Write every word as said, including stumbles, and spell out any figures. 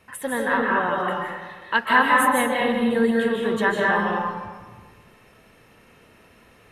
Accident at work. A camel stampede nearly killed the janitor.